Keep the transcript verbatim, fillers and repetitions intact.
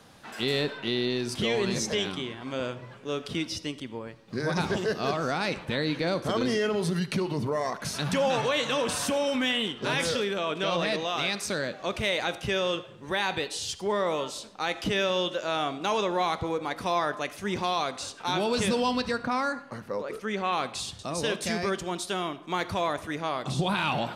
It is cute going and stinky. Down. I'm a little cute, stinky boy. Yeah. Wow. All right, there you go. How many animals have you killed with rocks? Oh, wait, no, so many. That's Actually, it. though, no, Go like ahead, a lot. Answer it. Okay, I've killed rabbits, squirrels. I killed, um, not with a rock, but with my car, like three hogs. I've what was the one with your car? I felt like it. three hogs. Oh, Instead okay. of two birds, one stone. My car, three hogs. Wow.